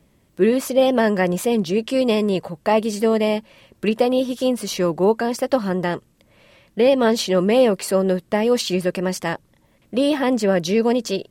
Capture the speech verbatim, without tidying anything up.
ブルース・レーマンがにせんじゅうきゅうねんに国会議事堂でブリタニー・ヒギンス氏を強姦したと判断。レーマン氏の名誉毀損の訴えを退けました。リー判事はじゅうごにち、